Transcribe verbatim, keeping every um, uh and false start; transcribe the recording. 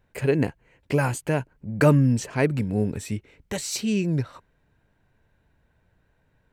ꯈꯔꯅ ꯀ꯭ꯂꯥꯁꯇ ꯒꯝꯁ ꯍꯥꯏꯕꯒꯤ ꯃꯑꯣꯡ ꯑꯁꯤ ꯇꯁꯦꯡꯅ